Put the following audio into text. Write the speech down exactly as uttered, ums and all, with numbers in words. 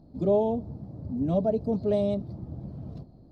grow, nobody complained.